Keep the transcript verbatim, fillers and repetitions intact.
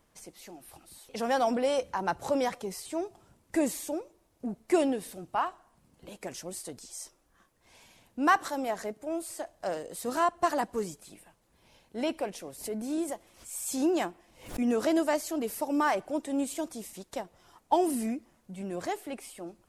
réception en France. J'en viens d'emblée à ma première question, que sont ou que ne sont pas les cultural studies? Ma première réponse euh, sera par la positive. Les cultural studies signent une rénovation des formats et contenus scientifiques en vue d'une réflexion